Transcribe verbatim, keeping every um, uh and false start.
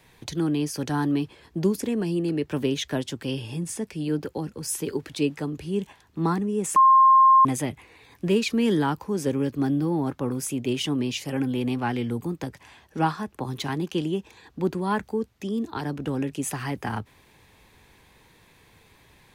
संगठनों ने सूडान में दूसरे महीने में प्रवेश कर चुके हिंसक युद्ध और उससे उपजे गंभीर मानवीय नजर देश में लाखों जरूरतमंदों और पड़ोसी देशों में शरण लेने वाले लोगों तक राहत पहुंचाने के लिए बुधवार को तीन अरब डॉलर की सहायता